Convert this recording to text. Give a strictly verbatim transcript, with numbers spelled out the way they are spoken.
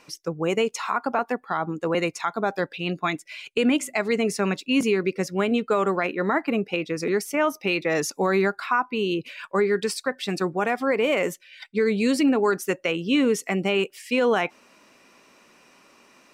the way they talk about their problem, the way they talk about their pain points, it makes everything so much easier, because when you go to write your marketing pages or your sales pages or your copy or your descriptions or whatever it is, you're using the words that they use and they feel like